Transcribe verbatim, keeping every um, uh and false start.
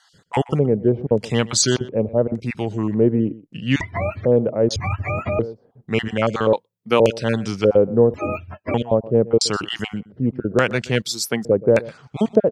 opening additional campuses and having people who maybe used to attend I C campus, maybe now they'll, they'll attend the North Omaha campus or even future Gretna campuses, things like that. Won't that